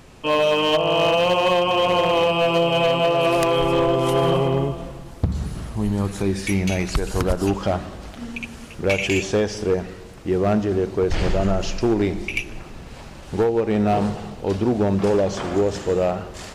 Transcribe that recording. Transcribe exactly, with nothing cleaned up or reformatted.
U ime Otca i Sina i Svetoga Duha, braćo i sestre, evanđelje koje smo danas čuli govori nam o drugom dolasku Gospoda